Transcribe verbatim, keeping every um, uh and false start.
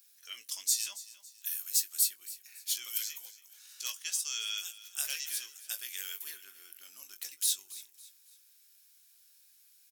Quand même trente-six ans. Eh oui, c'est possible, oui. De musique, d'orchestre euh, avec, Calypso. Euh, avec euh, oui, le, le, le nom de Calypso, oui.